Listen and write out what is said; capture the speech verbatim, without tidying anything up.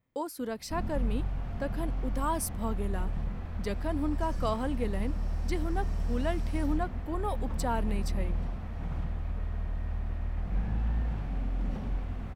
ओ सुरक्षाकर्मी तखन उदास भऽ गेलाह जखन हुनका कहल गेलनि जे हुनक फूलल ठेहुनक कोनो उपचार नहि छैक।